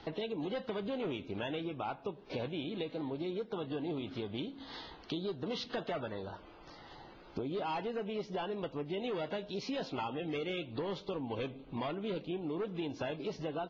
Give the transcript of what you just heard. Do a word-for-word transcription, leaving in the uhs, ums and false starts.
कहते हैं कि मुझे तवज्जो नहीं हुई थी, मैंने ये बात तो कह दी लेकिन मुझे ये तवज्जो नहीं हुई थी अभी कि ये दमिश्क का क्या बनेगा। तो ये आजिज अभी इस जानिब मतवज्जे नहीं हुआ था कि इसी असना में मेरे एक दोस्त और मुहिब मौलवी हकीम नूरुद्दीन साहब इस जगह